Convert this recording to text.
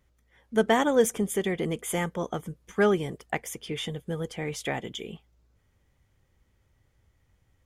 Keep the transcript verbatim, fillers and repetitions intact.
The battle is considered an example of brilliant execution of military strategy.